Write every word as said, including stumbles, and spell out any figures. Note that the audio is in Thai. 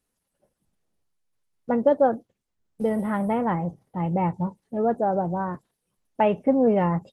มันก็จะเดินทางได้หลายหลายแบบเนาะไม่ว่าจะแบบว่าไปขึ้นเรือ